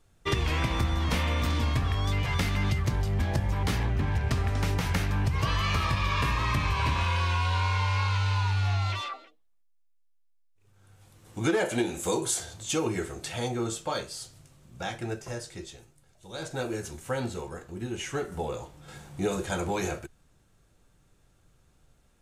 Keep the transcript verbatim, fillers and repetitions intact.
Well, good afternoon, folks. It's Joe here from Tango Spice, back in the test kitchen. So last night we had some friends over and we did a shrimp boil. You know, the kind of boil you have.